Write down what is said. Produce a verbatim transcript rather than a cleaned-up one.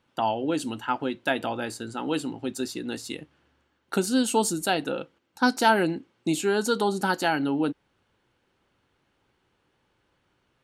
刀，为什么他会带刀在身上，为什么会这些那些。可是说实在的，他家人，你觉得这都是他家人的问题？